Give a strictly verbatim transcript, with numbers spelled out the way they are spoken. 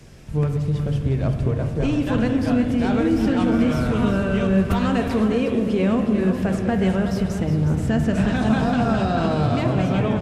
Vorsichtig verspielt auf Tour d'Afrique. Et il faudrait nous souhaiter une seule journée sur, euh, pendant la tournée où Georg ne fasse pas d'erreur sur scène. Ça, ça serait vraiment...